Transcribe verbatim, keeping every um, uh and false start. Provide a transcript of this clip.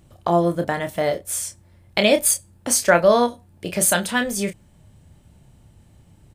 all of the benefits. And it's a struggle because sometimes you're